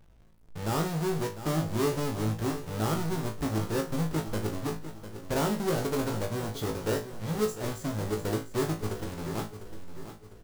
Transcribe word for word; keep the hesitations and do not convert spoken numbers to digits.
நான்கு எட்டு ஏழு ஒன்று நான்கு எட்டு என்ற பின்கோட் பகுதியில் பிராந்திய அலுவலகம் வகையைச் சேர்ந்த இ எஸ் ஐ சி மையங்களை தேடிக் கொடுக்க முடியுமா?